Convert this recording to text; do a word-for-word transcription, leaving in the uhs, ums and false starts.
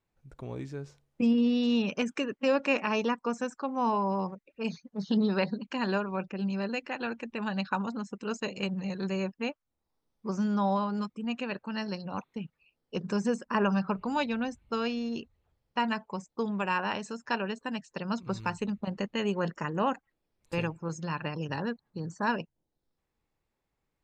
como dices. Sí, es que te digo que ahí la cosa es como el el nivel de calor, porque el nivel de calor que te manejamos nosotros e en el D F, pues no, no tiene que ver con el del norte. Entonces, a lo mejor como yo no estoy tan acostumbrada a esos calores tan extremos, pues Ujú, fácilmente te digo el calor, sí. pero pues la realidad, quién sabe.